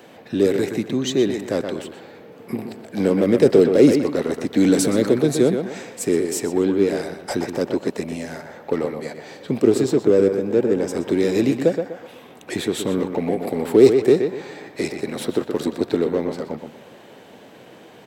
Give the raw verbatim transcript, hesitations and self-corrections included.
le restituye el estatus, normalmente a todo el país, porque al restituir la zona de contención se, se vuelve a, al estatus que tenía Colombia. Es un proceso que va a depender de las autoridades del I C A, ellos son los como, como fue este, este, nosotros por supuesto los vamos a acompañar.